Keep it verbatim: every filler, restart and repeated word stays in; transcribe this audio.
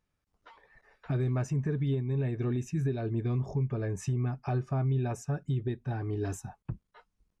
Además interviene en la hidrólisis del almidón junto a la enzima alfa-amilasa y beta-amilasa.